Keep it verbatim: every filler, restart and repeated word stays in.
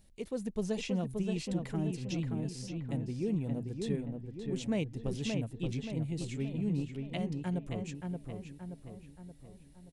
It was the possession of these two kinds of genius and the union of the two which made the position of Egypt in history unique and unapproachable.